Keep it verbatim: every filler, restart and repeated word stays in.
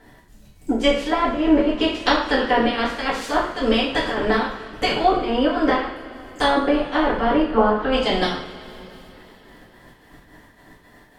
जिसलै भी मिगी किश हासल करने आस्तै सख्त मेहनत करना ते ओह् नेईं होंदा तां में हर बारी दुआस होई जन्ना।